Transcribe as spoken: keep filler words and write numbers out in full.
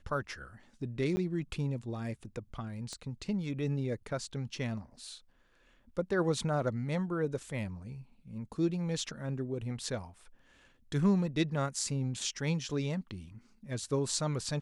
departure, the daily routine of life at the Pines continued in the accustomed channels. But there was not a member of the family, including Mister Underwood himself, to whom it did not seem strangely empty, as though some essential